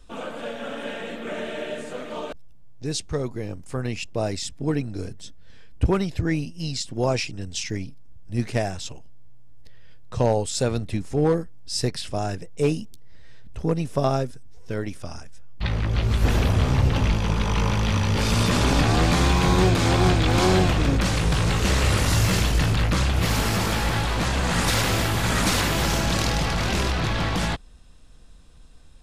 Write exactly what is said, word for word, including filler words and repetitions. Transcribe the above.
This program furnished by Sporting Goods, twenty-three East Washington Street, Newcastle. Call seven two four, six five eight, two five three five.